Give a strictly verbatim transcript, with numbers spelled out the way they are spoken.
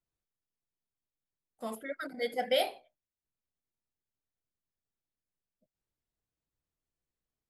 Confirma a letra B?